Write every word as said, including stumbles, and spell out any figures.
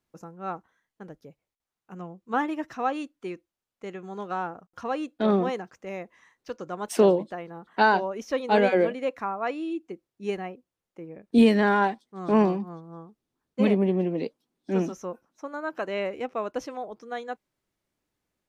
子さんがなんだっけあの周りが可愛いって言ってるものが可愛いって思えなくて、うん、ちょっと黙っちゃうみたいな、こう一緒にノリ、ノリで可愛いって言えないっていう。言えない。うんうんうんうん、無理無理無理無理。そうそうそう。うん、そんな中でやっぱ私も大人になって